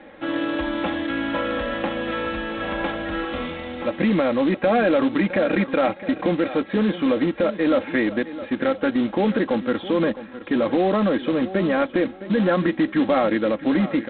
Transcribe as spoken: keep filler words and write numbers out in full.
La prima novità è la rubrica Ritratti, conversazioni sulla vita e la fede. Si tratta di incontri con persone che lavorano e sono impegnate negli ambiti più vari, dalla politica